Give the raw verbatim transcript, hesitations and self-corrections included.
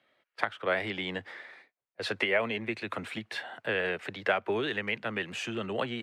Tak skal du have, Helene. Altså, det er jo en indviklet konflikt, øh, fordi der er både elementer mellem syd og nord i